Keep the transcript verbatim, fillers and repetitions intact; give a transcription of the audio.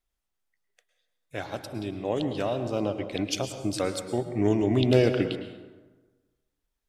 Er hat in den neun Jahren seiner Regentschaft in Salzburg nur nominell regiert.